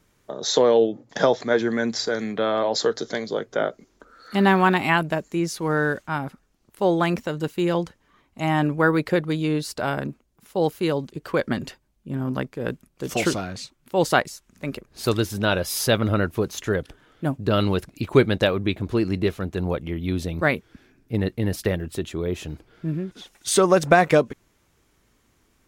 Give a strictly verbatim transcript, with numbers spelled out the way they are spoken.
uh, soil health measurements and uh, all sorts of things like that. And I want to add that these were uh, full length of the field, and where we could, we used uh, full field equipment, you know, like uh, the full tr- size. Full size. Thank you. So this is not a seven hundred foot strip. No. Done with equipment that would be completely different than what you're using. Right. In a in a standard situation. Mm-hmm. So let's back up.